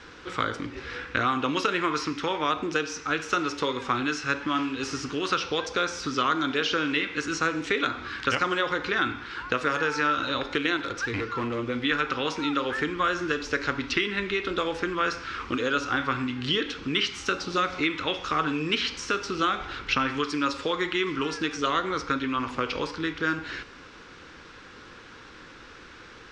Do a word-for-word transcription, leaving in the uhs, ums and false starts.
Pfeifen. Ja, und da muss er nicht mal bis zum Tor warten. Selbst als dann das Tor gefallen ist, hat man, ist es ein großer Sportsgeist zu sagen an der Stelle, nee, es ist halt ein Fehler. Das ja. kann man ja auch erklären. Dafür hat er es ja auch gelernt als Kicker-Kunde. Und wenn wir halt draußen ihn darauf hinweisen, selbst der Kapitän hingeht und darauf hinweist und er das einfach negiert und nichts dazu sagt, eben auch gerade nichts dazu sagt, wahrscheinlich wurde ihm das vorgegeben, bloß nichts sagen, das könnte ihm noch falsch ausgelegt werden.